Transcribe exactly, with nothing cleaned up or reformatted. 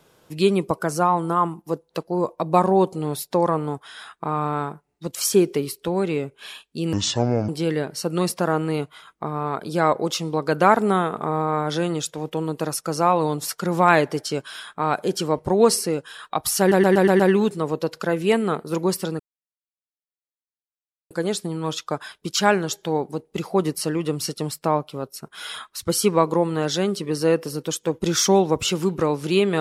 Евгений показал нам вот такую оборотную сторону а, вот всей этой истории. И на самом деле, с одной стороны, а, я очень благодарна а, Жене, что вот он это рассказал, и он вскрывает эти, а, эти вопросы абсолютно вот откровенно. С другой стороны, конечно, немножечко печально, что вот приходится людям с этим сталкиваться. Спасибо огромное, Жень, тебе за это, за то, что пришел, вообще выбрал время.